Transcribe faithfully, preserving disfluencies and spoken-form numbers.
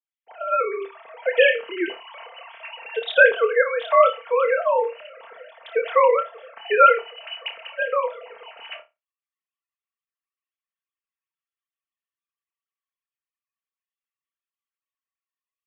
I guarantee you, this thing's going to get really hard before I get home. Control it, you know, and over.